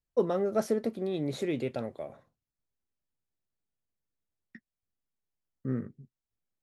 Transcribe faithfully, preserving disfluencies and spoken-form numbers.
漫画化するときにに種類出たのか。うん。